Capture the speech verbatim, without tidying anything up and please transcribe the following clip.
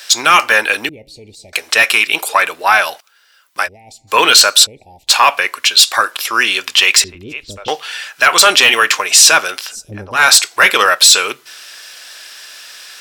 There's not been a new episode of Second Decade in quite a while. My last bonus episode off topic, which is part three of the Jake's eighty-eight special, that was on January twenty-seventh, and the last regular episode